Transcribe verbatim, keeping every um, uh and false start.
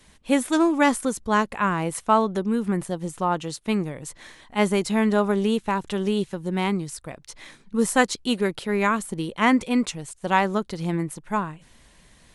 His little restless black eyes followed the movements of his lodger's fingers as they turned over leaf after leaf of the manuscript, with such eager curiosity and interest that I looked at him in surprise.